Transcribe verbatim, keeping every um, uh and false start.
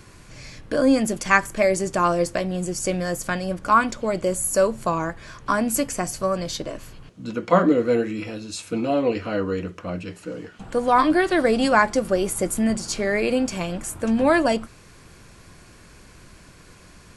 Billions of taxpayers' dollars by means of stimulus funding have gone toward this, so far, unsuccessful initiative. The Department of Energy has this phenomenally high rate of project failure. The longer the radioactive waste sits in the deteriorating tanks, the more likely